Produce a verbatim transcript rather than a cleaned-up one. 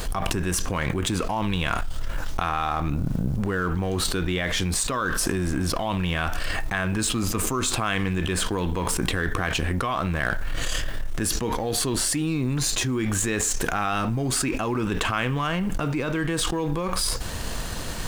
up to this point, which is Omnia. Um, where most of the action starts is, is Omnia, and this was the first time in the Discworld books that Terry Pratchett had gotten there. This book also seems to exist uh, mostly out of the timeline of the other Discworld books.